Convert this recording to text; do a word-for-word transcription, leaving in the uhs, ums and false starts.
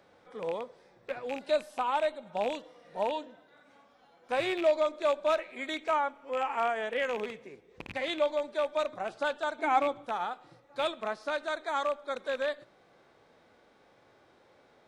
उनके सारे बहुत बहुत कई लोगों के ऊपर ईडी का रेड हुई थी, कई लोगों के ऊपर भ्रष्टाचार का आरोप था। कल भ्रष्टाचार का आरोप करते थे।